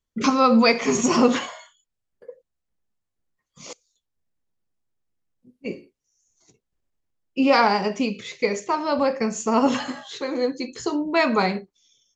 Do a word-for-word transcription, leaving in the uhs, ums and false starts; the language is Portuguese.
Estava bué cansada. E ah, tipo, esquece, estava bué cansada. Foi mesmo tipo, sou bem bem.